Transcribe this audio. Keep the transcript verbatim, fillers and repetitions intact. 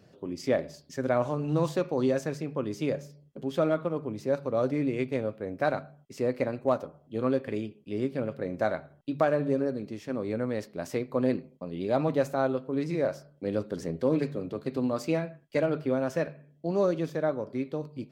policiales. Ese trabajo no se podía hacer sin policías. Me puse a hablar con los policías por audio y le dije que me los presentara. Decía que eran cuatro. Yo no le creí. Le dije que me los presentara. Y para el viernes veintiocho de noviembre me desplacé con él. Cuando llegamos ya estaban los policías. Me los presentó y les preguntó qué turno hacían, qué era lo que iban a hacer. Uno de ellos era gordito y